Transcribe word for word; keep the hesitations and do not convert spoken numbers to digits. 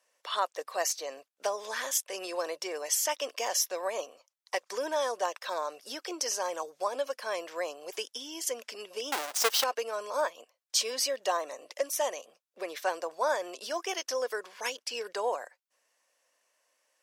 Pop the question, the last thing you want to do is second-guess the ring. At Blue Nile dot com, you can design a one-of-a-kind ring with the ease and convenience of shopping online. Choose your diamond and setting. When you find the one, you'll get it delivered right to your door.